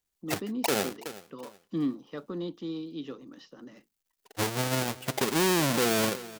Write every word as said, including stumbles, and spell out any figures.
レベニストでいくと、うん、ひゃくにち以上いましたね。結構イン